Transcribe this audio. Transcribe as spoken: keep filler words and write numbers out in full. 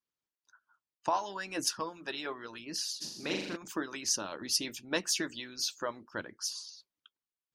Following its home video release, "Make Room for Lisa" received mixed reviews from critics.